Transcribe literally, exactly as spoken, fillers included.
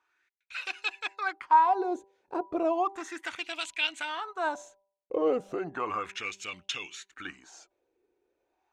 Carlos, ein Brot, das ist doch wieder was ganz anderes. I think I'll have just some toast, please.